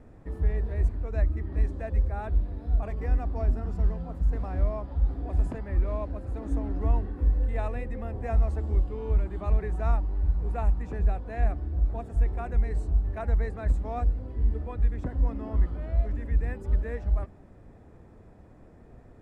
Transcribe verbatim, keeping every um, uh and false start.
Feito, é isso que toda a equipe tem se dedicado para que ano após ano o São João possa ser maior, possa ser melhor, possa ser um São João que, além de manter a nossa cultura, de valorizar os artistas da terra, possa ser cada vez, cada vez mais forte do ponto de vista econômico, os dividendos que deixam para